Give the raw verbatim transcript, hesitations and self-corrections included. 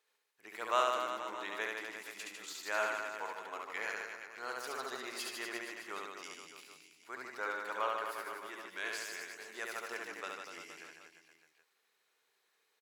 ricavato in uno dei vecchi edifici industriali di Porto Marghera, nella zona degli insediamenti più antichi, quelli tra cavalca ferrovia di Mestre e via Fratelli Bandiera.